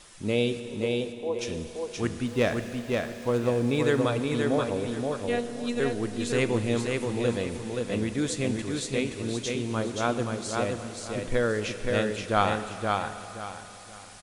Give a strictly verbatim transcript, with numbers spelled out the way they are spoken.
Nay, nay, fortune would be dead, would be dead. For though neither For though might neither mortal, might immortal, yet either would disable him from living, and reduce him to a state in which he might rather be said to perish than to die.